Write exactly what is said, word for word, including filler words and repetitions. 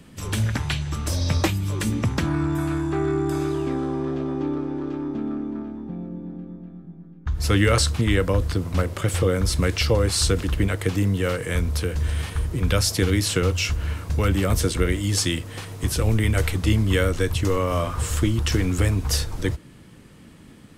So you asked me about uh, my preference, my choice uh, between academia and uh, industrial research. Well, the answer is very easy. It's only in academia that you are free to invent the